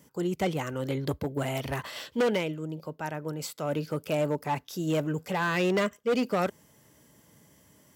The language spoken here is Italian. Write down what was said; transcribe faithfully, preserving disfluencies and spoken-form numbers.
con l'italiano del dopoguerra. Non è l'unico paragone storico che evoca Kiev l'Ucraina, le ricordo